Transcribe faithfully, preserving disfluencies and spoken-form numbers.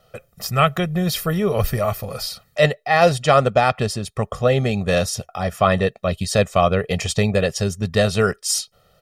But it's not good news for you, O Theophilus. And as John the Baptist is proclaiming this, I find it, like you said, Father, interesting that it says the deserts.